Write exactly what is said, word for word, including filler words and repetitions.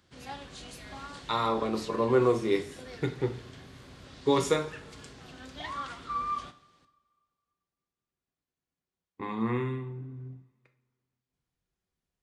Ah, bueno, por lo menos diez. Cosa. Mm.